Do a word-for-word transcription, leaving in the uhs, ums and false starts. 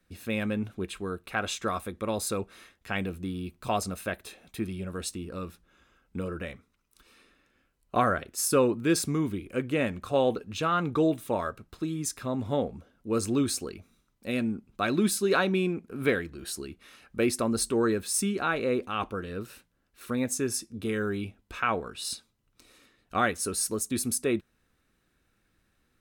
famine, which were catastrophic, but also kind of the cause and effect to the University of Notre Dame. All right, so this movie, again, called John Goldfarb, Please Come Home, was loosely, and by loosely, I mean very loosely, based on the story of C I A operative Francis Gary Powers. All right, so let's do some stage.